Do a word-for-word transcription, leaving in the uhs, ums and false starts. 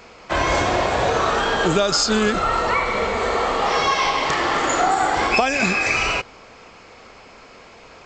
Znaczy... Panie...